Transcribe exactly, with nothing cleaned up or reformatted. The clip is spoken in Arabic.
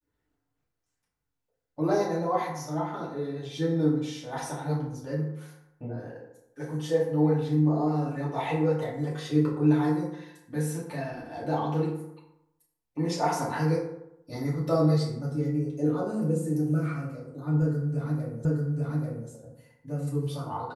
والله يعني انا واحد الصراحه آه، الجيم مش احسن حاجه بالنسبه لي. مم. آه، انا كنت شايف ان هو الجيم اه رياضه حلوه تعمل لك شيب وكل حاجه، بس كاداء عضلي مش احسن حاجه. يعني كنت اه ماشي بت- يعني العبها بس جنبها حاجه، كنت العبها جنب حاجه جنب حاجه مثلا، جنب مصارعه،